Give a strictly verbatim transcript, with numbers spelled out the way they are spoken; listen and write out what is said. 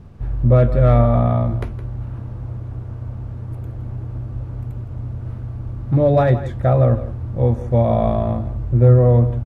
but uh, more light color of uh, the road.